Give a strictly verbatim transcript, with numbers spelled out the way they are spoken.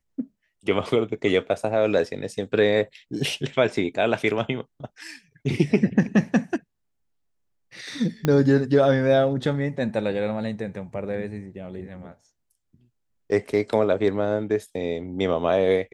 Yo me acuerdo que yo para esas evaluaciones siempre le falsificaba la firma a mi mamá. No, yo, yo, a mí me da mucho miedo intentarlo. Yo nomás la intenté un par de veces y ya no lo hice más. Es que como la firma de este, mi mamá es,